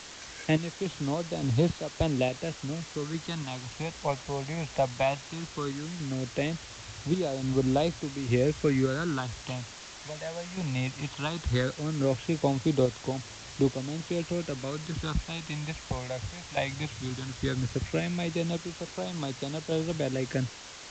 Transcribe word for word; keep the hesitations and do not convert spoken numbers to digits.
And if it's not, then hit up and let us know so we can negotiate or produce the best deal for you in no time. We are and would like to be here for you a lifetime. Whatever you need, it's right here on roxy comfy dot com. Do comment your thought about this website in this product. Please like this video, and if you have not subscribed my channel, please subscribe my channel, press the bell icon.